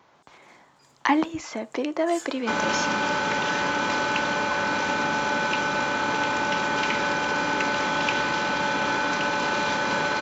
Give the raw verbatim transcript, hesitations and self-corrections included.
Алиса, передавай привет Асеньке.